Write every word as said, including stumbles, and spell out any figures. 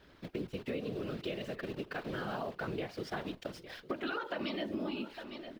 al principio y ninguno quiere sacrificar nada o cambiar sus hábitos, porque luego también es muy, también es